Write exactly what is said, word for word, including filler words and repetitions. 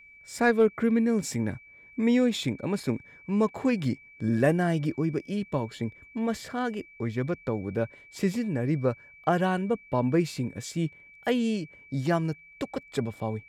Cyber ꯀ꯭ꯔꯤꯃꯤꯅꯦꯜꯁꯤꯡꯅ ꯃꯤꯑꯣꯏꯁꯤꯡ ꯑꯃꯁꯨꯡ ꯃꯈꯣꯏꯒꯤ ꯂꯅꯥꯏꯒꯤ ꯑꯣꯏꯕ ꯏ-ꯄꯥꯎꯁꯤꯡ ꯃꯁꯥꯒꯤ ꯑꯣꯏꯖꯕ ꯇꯧꯕꯗ ꯁꯤꯖꯤꯟꯅꯔꯤꯕ ꯑꯔꯥꯟꯕ ꯄꯥꯝꯕꯩꯁꯤꯡ ꯑꯁꯤ ꯑꯩ ꯌꯥꯝꯅ ꯇꯨꯀꯠꯆꯕ ꯐꯥꯎꯏ꯫